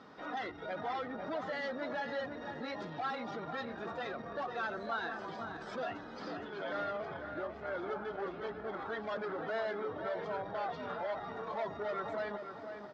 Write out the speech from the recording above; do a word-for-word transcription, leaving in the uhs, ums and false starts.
Hey, if all you pussy ass niggas out there need to buy you some bitches to stay the fuck out of mine. Cut. You know what I'm saying? Little nigga with a big foot and free my nigga bag, you know what I'm talking about? Fuck entertainment.